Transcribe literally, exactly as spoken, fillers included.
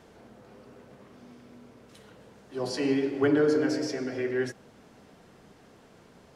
You'll see windows and S C C M behaviors.